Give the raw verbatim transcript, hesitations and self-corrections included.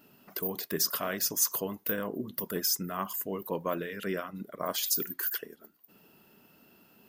Tod des Kaisers konnte er unter dessen Nachfolger Valerian rasch zurückkehren.